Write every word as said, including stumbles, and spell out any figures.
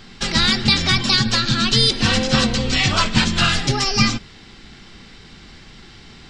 Canta, canta, pajarito. Vuela.